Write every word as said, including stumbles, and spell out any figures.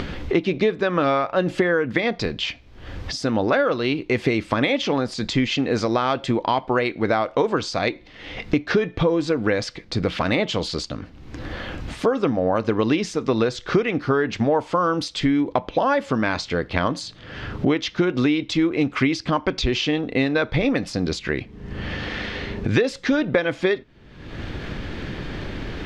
It could give them an unfair advantage. Similarly, if a financial institution is allowed to operate without oversight, it could pose a risk to the financial system. Furthermore, the release of the list could encourage more firms to apply for master accounts, which could lead to increased competition in the payments industry. This could benefit